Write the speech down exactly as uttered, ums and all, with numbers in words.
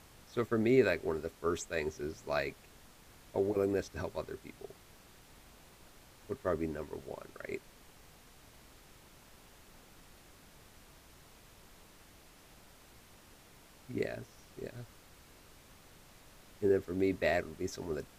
So for me, like one of the first things is like a willingness to help other people would probably be number one, right? Yes, yeah. And then for me, bad would be someone that